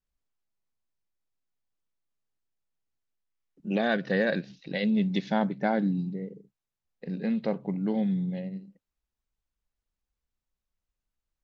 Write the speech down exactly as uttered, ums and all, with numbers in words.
لا بيتهيألي، لأن الدفاع بتاع ال- الإنتر كلهم